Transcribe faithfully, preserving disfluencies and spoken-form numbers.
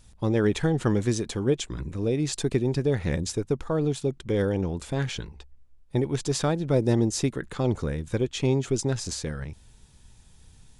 On their return from a visit to Richmond, the ladies took it into their heads that the parlors looked bare and old-fashioned, and it was decided by them in secret conclave that a change was necessary.